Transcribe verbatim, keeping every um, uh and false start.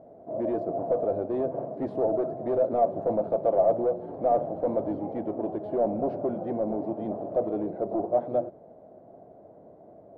ياسر في الفترة هذه في صعوبات كبيرة، نعرفوا فما خطر عدوى، نعرفوا فما دي زوتي دو بروتكسيون مش كل ديما موجودين في القدر اللي نحبوه احنا.